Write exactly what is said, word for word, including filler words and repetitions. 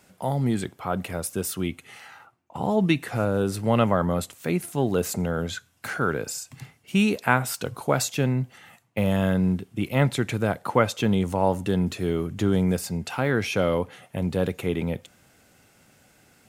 all music podcast this week, all because one of our most faithful listeners, Curtis, he asked a question, and the answer to that question evolved into doing this entire show and dedicating it.